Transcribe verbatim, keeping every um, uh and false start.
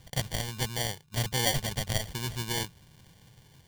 and then the